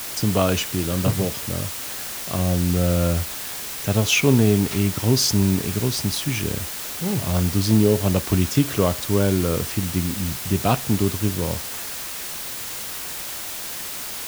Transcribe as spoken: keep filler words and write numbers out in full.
zum Beispiel an der Woche. Ne? Und äh, das ist schon ein, ein großen, ein großen Sujet. Mhm. Und da sind ja auch an der Politik aktuell äh, viele De- Debatten darüber.